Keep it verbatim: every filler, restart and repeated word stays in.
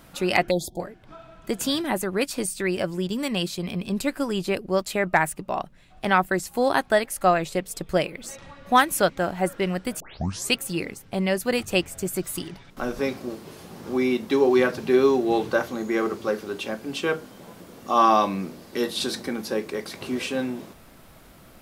at their sport. The team has a rich history of leading the nation in intercollegiate wheelchair basketball and offers full athletic scholarships to players. Juan Soto has been with the team for six years and knows what it takes to succeed. I think we do what we have to do. We'll definitely be able to play for the championship. Um, it's just going to take execution.